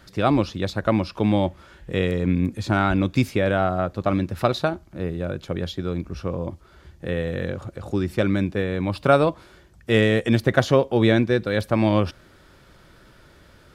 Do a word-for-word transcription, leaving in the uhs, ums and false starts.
Investigamos y ya sacamos cómo eh, esa noticia era totalmente falsa, eh, ya de hecho había sido incluso eh, judicialmente mostrado. Eh, en este caso, obviamente, todavía estamos